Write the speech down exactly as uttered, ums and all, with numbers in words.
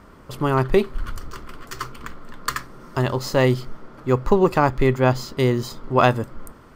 What's my I P? And it'll say your public I P address is whatever.